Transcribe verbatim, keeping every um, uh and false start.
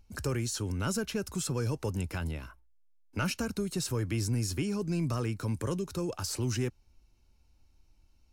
ktorí sú na začiatku svojho podnikania. Naštartujte svoj biznis s výhodným balíkom produktov a služieb